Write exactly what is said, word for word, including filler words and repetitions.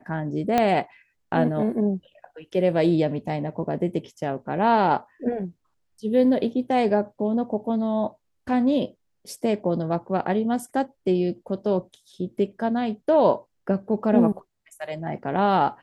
感じであの、うんうんうん、行ければいいやみたいな子が出てきちゃうから、うん、自分の行きたい学校のここの科に指定校の枠はありますかっていうことを聞いていかないと学校からは公開されないから、